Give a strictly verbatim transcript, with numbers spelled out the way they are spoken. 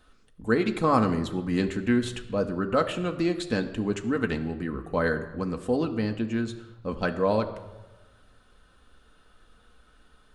Great economies will be introduced by the reduction of the extent to which riveting will be required when the full advantages of hydraulic